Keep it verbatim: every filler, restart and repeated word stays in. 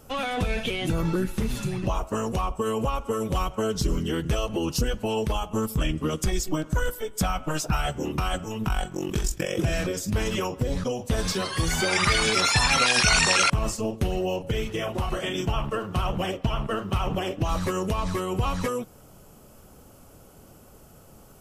Number fifteen. Whopper, Whopper, Whopper, Whopper, Junior, Double, Triple, Whopper, Flame Grill taste with perfect toppers. I boom, I boom, I boom this day. Lettuce, mayo, pickle, ketchup, and so many. I don't want also pull a bacon Whopper, any Whopper my way, Whopper my way, Whopper, Whopper, Whopper.